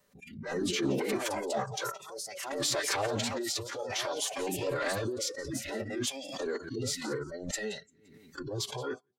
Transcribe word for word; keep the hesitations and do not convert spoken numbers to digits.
The psychology-based approach helps build better habits and behaviors that are easier to maintain. The best part?